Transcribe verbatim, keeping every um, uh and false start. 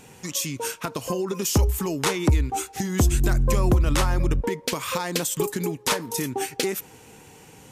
Gucci had the whole of the shop floor waiting. Who's that girl in a line with a big behind that's looking all tempting? If